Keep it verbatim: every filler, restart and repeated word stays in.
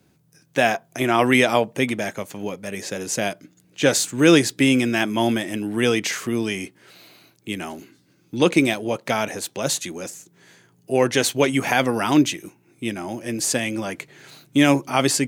that, you know, I'll re I'll piggyback off of what Betty said, is that just really being in that moment and really truly, you know, looking at what God has blessed you with, or just what you have around you, you know, and saying like, you know, obviously